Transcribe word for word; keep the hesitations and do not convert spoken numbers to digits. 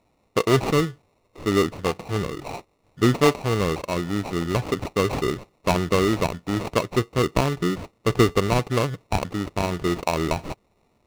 but also select the kernels. Beta kernels are usually less explosive than those that do structure code boundaries because the modular boundary boundaries are lost.